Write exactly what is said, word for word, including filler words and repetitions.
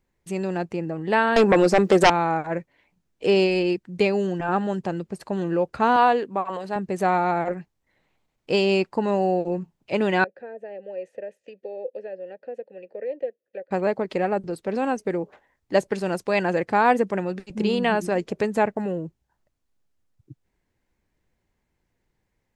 haciendo una tienda online, vamos a empezar eh, de una montando pues como un local, vamos a empezar eh, como en una casa de muestras tipo, o sea, es una casa común y corriente, la casa de cualquiera de las dos personas, pero las personas pueden acercarse, ponemos vitrinas, Ujú. hay que pensar como